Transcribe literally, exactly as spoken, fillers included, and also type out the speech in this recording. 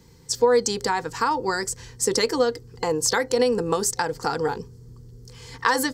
for a deep dive of how it works, so take a look and start getting the most out of Cloud Run. As of